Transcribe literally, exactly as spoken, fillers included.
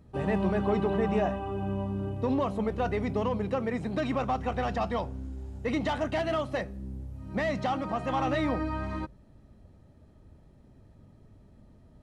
मैंने तुम्हें कोई दुख नहीं दिया है। तुम और सुमित्रा देवी दोनों मिलकर मेरी जिंदगी बर्बाद कर देना चाहते हो, लेकिन जाकर कह देना उससे मैं इस जाल में फंसने वाला नहीं हूं।